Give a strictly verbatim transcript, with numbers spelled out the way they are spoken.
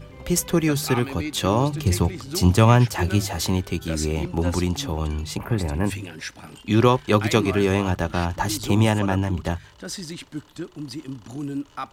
피스토리우스를 거쳐 계속 진정한 자기 자신이 되기 위해 몸부림쳐온 싱클레어는 유럽 여기저기를 여행하다가 다시 데미안을 만납니다.